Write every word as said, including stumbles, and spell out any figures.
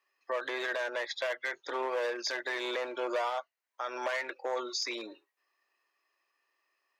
produced and extracted through wells drilled into the unmined coal seam.